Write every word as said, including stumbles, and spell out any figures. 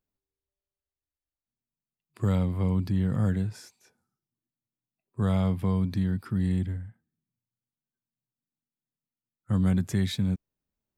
Bravo, dear artist. Bravo, dear creator. Our meditation